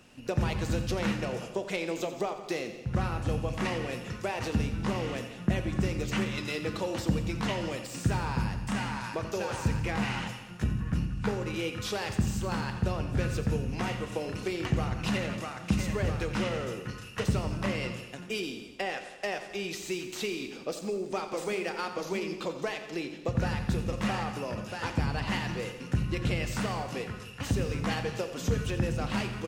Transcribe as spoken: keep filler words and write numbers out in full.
The mic is a Drano, volcanoes erupting, rhymes overflowing, gradually growing. Everything is written in the code so it can coincide. My thoughts are guide. forty-eight tracks to slide, the invincible microphone fiend rockin'. Spread the word, there's some N E F F E C T, a smooth operator operating correctly. But back to the problem, I got a habit, you can't solve it. Silly rabbit, the prescription is a hype.